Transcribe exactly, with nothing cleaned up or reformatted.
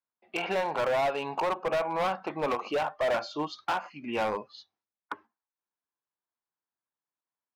es la encargada de incorporar nuevas tecnologías para sus afiliados.